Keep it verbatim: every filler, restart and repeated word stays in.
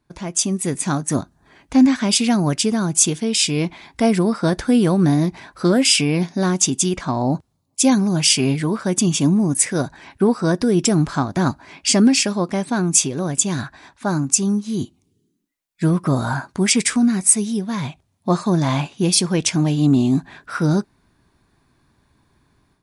他亲自操作，但他还是让我知道起飞时该如何推油门，何时拉起机头，降落时如何进行目测，如何对正跑道，什么时候该放起落架，放襟翼。如果不是出那次意外，我后来也许会成为一名合